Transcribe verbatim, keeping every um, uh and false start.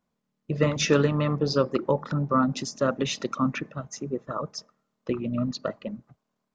Eventually, members of the Auckland branch established the Country Party without the Union's backing.